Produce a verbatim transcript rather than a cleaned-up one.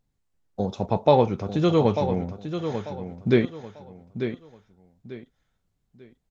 어, 저 바빠가지고 다 어, 다 바빠가지고 찢어져가지고. 다 찢어져가지고. 근데, 근데,